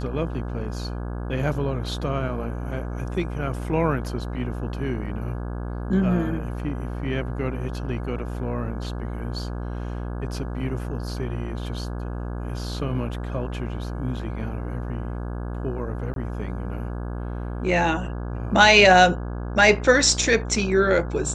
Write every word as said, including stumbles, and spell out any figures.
It's a lovely place. They have a lot of style. I, I, I think uh, Florence is beautiful too, you know. Mm-hmm. uh, if you if you ever go to Italy, go to Florence, because it's a beautiful city. It's just, there's so much culture just oozing out of every pore of everything, you know. Yeah. My, uh, my first trip to Europe was